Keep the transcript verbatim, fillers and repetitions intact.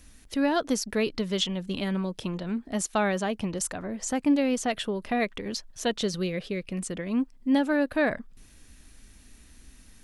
Throughout this great division of the animal kingdom, as far as I can discover, secondary sexual characters, such as we are here considering, never occur.